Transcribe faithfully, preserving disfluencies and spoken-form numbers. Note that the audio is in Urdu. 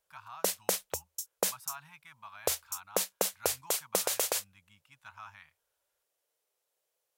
کہا دوستو مصالحے کے بغیر کھانا رنگوں کے بغیر زندگی کی طرح ہے.